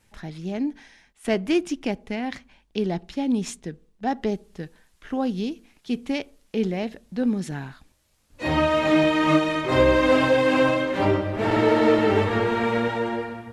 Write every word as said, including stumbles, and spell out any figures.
Vienne, sa dédicataire est la pianiste Babette Ployer, qui était élève de Mozart.